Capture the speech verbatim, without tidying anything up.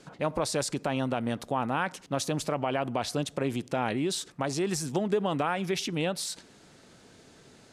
É um processo que está em andamento com a ANAC. Nós temos trabalhado bastante para evitar isso, mas eles vão demandar investimentos.